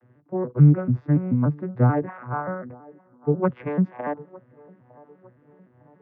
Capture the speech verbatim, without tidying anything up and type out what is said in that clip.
Portland Gun City must have died hard, but what chance had it?